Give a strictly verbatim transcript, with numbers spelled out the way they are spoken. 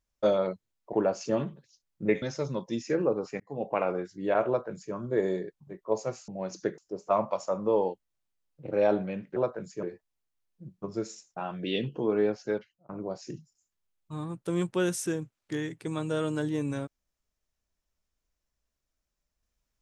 uh, colación de que esas noticias las hacían como para desviar la atención de, de cosas como espe- que estaban pasando realmente la atención. Entonces también podría ser algo así. Ah, también puede ser que, que mandaron a alguien a